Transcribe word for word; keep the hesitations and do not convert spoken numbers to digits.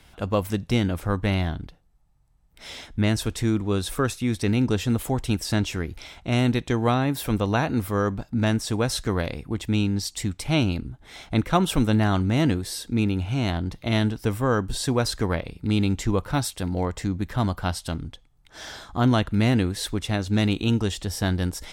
above the din of her band. Mansuetude was first used in English in the fourteenth century, and it derives from the Latin verb mansuescere, which means to tame, and comes from the noun manus, meaning hand, and the verb suescere, meaning to accustom or to become accustomed. Unlike manus, which has many English descendants,